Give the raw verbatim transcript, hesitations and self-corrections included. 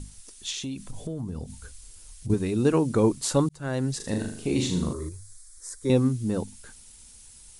sheep whole milk, with a little goat sometimes and occasionally skim milk.